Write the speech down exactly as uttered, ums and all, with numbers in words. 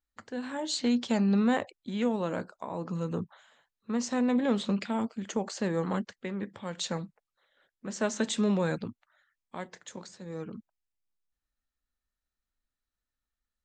Her şeyi kendime iyi olarak algıladım. Mesela ne biliyor musun? Kakülü çok seviyorum. Artık benim bir parçam. Mesela saçımı boyadım. Artık çok seviyorum.